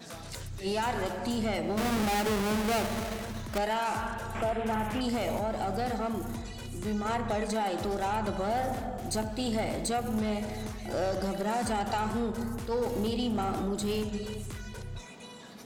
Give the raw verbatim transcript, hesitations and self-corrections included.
तैयार रखती है, वह हमारे होमवर्क करा करवाती है और अगर हम बीमार पड़ जाए तो रात भर जगती है। जब मैं घबरा जाता हूँ तो मेरी माँ मुझे